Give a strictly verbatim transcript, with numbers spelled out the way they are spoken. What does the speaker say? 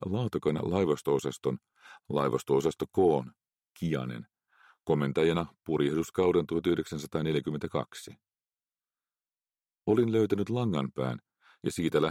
Laatokan laivasto-osaston, laivasto-osasto K:n, Kianen, komentajana purjehduskauden tuhatyhdeksänsataaneljäkymmentäkaksi. Olin löytänyt langanpään ja siitä